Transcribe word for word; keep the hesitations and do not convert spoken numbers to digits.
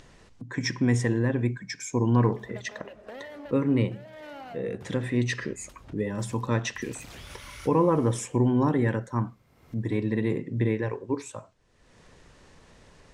küçük meseleler ve küçük sorunlar ortaya çıkar. Örneğin e, trafiğe çıkıyorsun veya sokağa çıkıyorsun. Oralarda sorunlar yaratan bireyleri, bireyler olursa